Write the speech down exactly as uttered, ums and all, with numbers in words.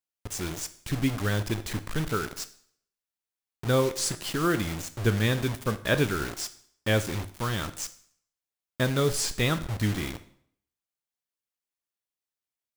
to be granted to printers. No securities demanded from editors, as in France, and no stamp duty.